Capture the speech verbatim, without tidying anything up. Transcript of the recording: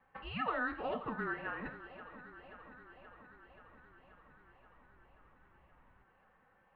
Eeyore is also very nice.